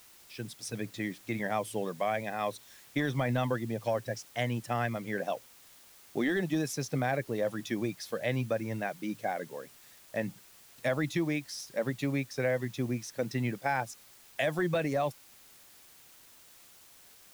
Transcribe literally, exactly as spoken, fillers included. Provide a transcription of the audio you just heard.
specific to getting your house sold or buying a house. Here's my number. Give me a call or text anytime. I'm here to help. Well, you're going to do this systematically every two weeks for anybody in that B category. And every two weeks, every two weeks, and every two weeks continue to pass. Everybody else